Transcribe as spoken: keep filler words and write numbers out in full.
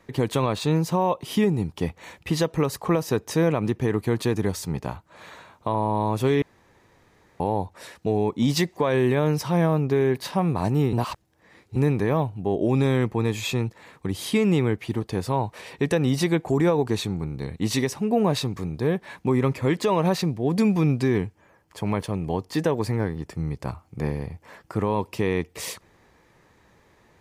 결정하신 서희은님께 피자 플러스 콜라 세트 람디페이로 결제해드렸습니다. 어, 저희, 어, 뭐, 이직 관련 사연들 참 많이 있는데요. 뭐, 오늘 보내주신 우리 희은님을 비롯해서 일단 이직을 고려하고 계신 분들, 이직에 성공하신 분들, 뭐 이런 결정을 하신 모든 분들, 정말 전 멋지다고 생각이 듭니다. 네. 그렇게,